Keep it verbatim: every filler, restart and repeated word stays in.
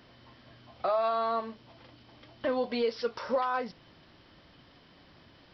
Um, it will be a surprise